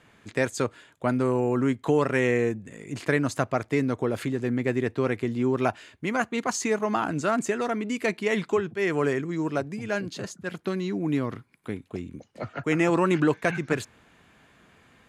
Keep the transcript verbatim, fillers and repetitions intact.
Il terzo, quando lui corre, il treno sta partendo con la figlia del megadirettore che gli urla mi, mi passi il romanzo, anzi allora mi dica chi è il colpevole, e lui urla Dylan Chesterton junior, quei, quei, quei neuroni bloccati per